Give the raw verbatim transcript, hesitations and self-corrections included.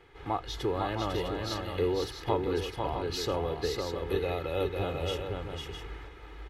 March twenty-ninth, it was published by Solar Base without a permission.